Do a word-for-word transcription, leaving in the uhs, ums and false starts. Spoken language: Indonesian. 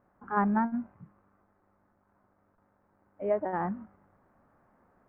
makanan, iya kan?